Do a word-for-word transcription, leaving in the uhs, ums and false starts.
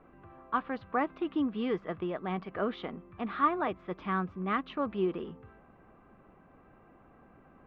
offers breathtaking views of the Atlantic Ocean and highlights the town's natural beauty.